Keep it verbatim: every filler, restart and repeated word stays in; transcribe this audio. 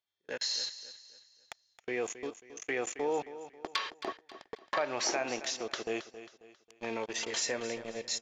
Yes. three oh four. Final standings still to do. And then obviously assembling and it's